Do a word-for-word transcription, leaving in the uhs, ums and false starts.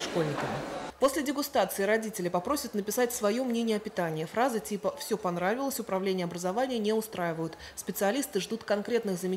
школьниками. После дегустации родители попросят написать свое мнение о питании. Фразы типа «все понравилось», «управление образования не устраивают». Специалисты ждут конкретных замечаний